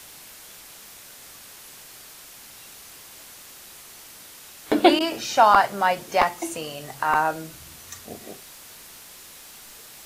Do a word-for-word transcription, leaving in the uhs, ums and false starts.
We shot my death scene. Um,